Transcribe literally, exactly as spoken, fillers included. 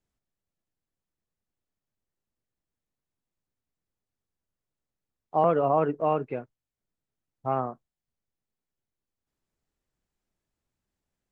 और और और क्या। हाँ